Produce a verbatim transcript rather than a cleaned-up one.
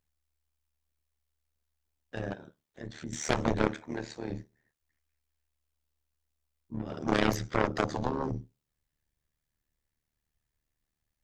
É, é difícil saber onde começou isso. Ma- Mas pronto, tá tudo.